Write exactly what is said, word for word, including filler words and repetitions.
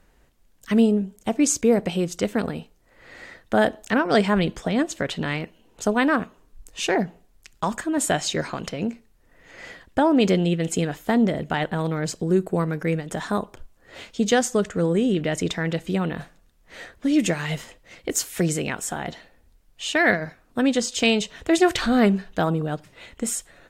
I mean, every spirit behaves differently. But I don't really have any plans for tonight, so why not? Sure, I'll come assess your haunting. Bellamy didn't even seem offended by Eleanor's lukewarm agreement to help. He just looked relieved as he turned to Fiona. Will you drive? It's freezing outside. Sure, let me just change. There's no time, Bellamy wailed. This